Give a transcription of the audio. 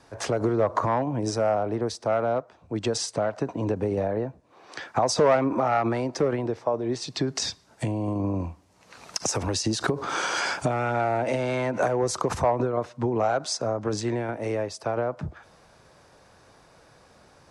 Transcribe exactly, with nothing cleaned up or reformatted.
Tlaguru dot com is a little startup we just started in the Bay Area. Also, I'm a mentor in the Founder Institute in San Francisco. Uh, and I was co-founder of Bull Labs, a Brazilian A I startup.